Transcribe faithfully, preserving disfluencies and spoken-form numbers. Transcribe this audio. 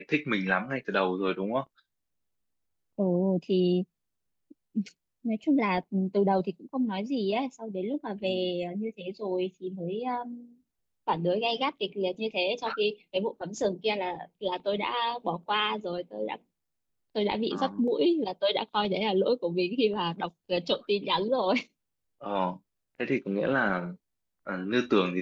thích mình lắm ngay từ đầu rồi đúng không? Ồ thì nói chung là ừ, từ đầu thì cũng không nói gì ấy, sau đến lúc mà Ừ. về như thế rồi thì mới um, phản đối gay gắt kịch liệt như thế, trong khi cái vụ cắm sừng kia là là tôi đã bỏ qua rồi, tôi đã tôi đã bị dắt Ờ, mũi, là tôi đã coi đấy là lỗi của mình khi mà đọc uh, trộm tin nhắn rồi. ờ. Thế thì có nghĩa là ờ, như Tường thì